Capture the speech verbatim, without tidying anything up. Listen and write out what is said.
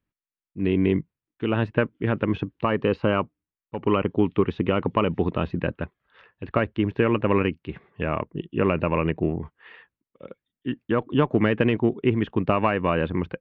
niin, niin kyllähän sitä ihan tämmöisessä taiteessa ja populaarikulttuurissakin aika paljon puhutaan sitä, että, että kaikki ihmiset on jollain tavalla rikki ja jollain tavalla niin kuin, joku meitä niin kuin ihmiskuntaa vaivaa ja semmoista